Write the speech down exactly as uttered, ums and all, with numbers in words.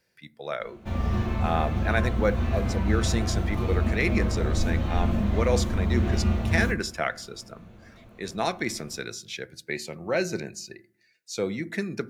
people out. Um, and I think what uh, so we're seeing some people that are Canadians that are saying, um, what else can I do? Because Canada's tax system is not based on citizenship, it's based on residency. So you can